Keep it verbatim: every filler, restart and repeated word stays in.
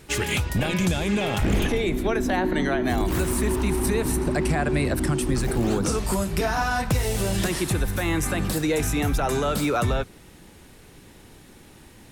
ninety-nine point nine. Keith, what is happening right now? The fifty-fifth Academy of Country Music Awards. Look what God gave us. Thank you to the fans. Thank you to the A C Ms. I love you. I love you.